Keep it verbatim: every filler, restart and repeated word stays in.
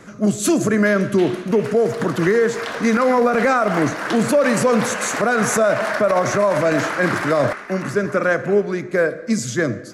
o sofrimento do povo português e não alargarmos os horizontes de esperança para os jovens em Portugal. Um Presidente da República exigente.